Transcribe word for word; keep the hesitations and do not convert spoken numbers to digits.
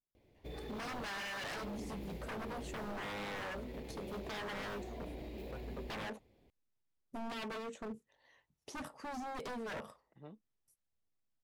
Non, bah, elle disait des conneries sur moi euh, qui n'étaient pas vraies, je trouve. Non, pas du tout. Pire cousine ever. Mm-hmm.